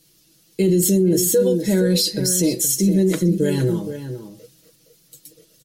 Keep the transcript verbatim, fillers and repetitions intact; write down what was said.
It is in the civil parish of Saint Stephen in Brannel.